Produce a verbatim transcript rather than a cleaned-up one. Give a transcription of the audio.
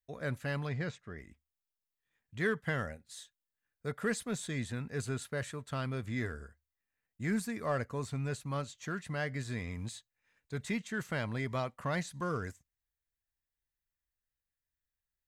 and family history. Dear parents, the Christmas season is a special time of year. Use the articles in this month's church magazines to teach your family about Christ's birth